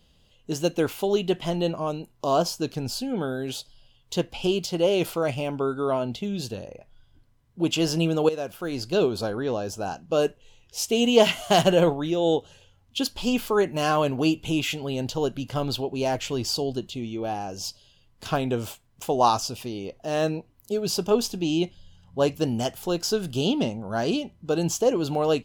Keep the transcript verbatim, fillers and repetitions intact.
is that they're fully dependent on us, the consumers, to pay today for a hamburger on Tuesday. Which isn't even the way that phrase goes, I realize that. But Stadia had a real, just pay for it now and wait patiently until it becomes what we actually sold it to you as kind of philosophy. And it was supposed to be like the Netflix of gaming, right? But instead it was more like,